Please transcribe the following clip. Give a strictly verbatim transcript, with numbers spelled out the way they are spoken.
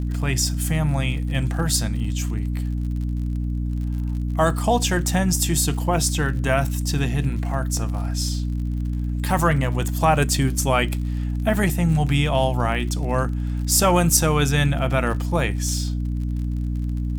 place family in person each week. Our culture tends to sequester death to the hidden parts of us, covering it with platitudes like, everything will be all right, or so-and-so is in a better place.